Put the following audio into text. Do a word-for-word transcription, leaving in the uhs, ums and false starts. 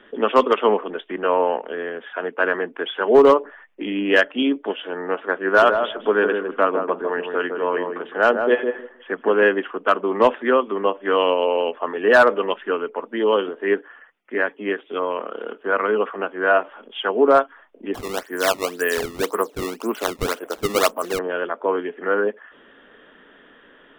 Nosotros somos un destino eh, sanitariamente seguro y aquí, pues en nuestra ciudad, se puede disfrutar de un patrimonio histórico impresionante, se puede disfrutar de un ocio, de un ocio familiar, de un ocio deportivo, es decir, que aquí esto, Ciudad Rodrigo es una ciudad segura y es una ciudad donde yo creo que incluso ante la situación de la pandemia de la COVID diecinueve